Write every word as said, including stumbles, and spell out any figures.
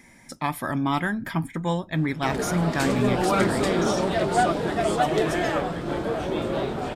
offer a modern, comfortable, and relaxing dining experience.